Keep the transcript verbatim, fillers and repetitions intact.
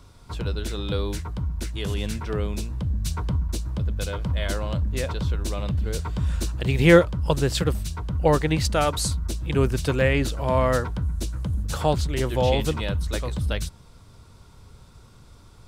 sort of there's a low alien drone with a bit of air on it, yeah, just sort of running through it. And you can hear on the sort of organy stabs, you know, the delays are constantly They're evolving. Changing, yeah, it's like it's like